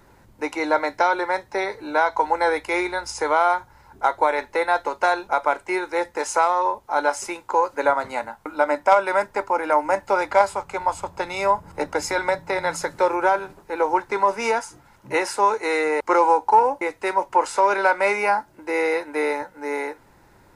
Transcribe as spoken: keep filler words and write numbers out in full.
de que lamentablemente la comuna de Keilen se va a cuarentena total a partir de este sábado a las cinco de la mañana. Lamentablemente, por el aumento de casos que hemos sostenido, especialmente en el sector rural en los últimos días, eso eh, provocó que estemos por sobre la media de, de, de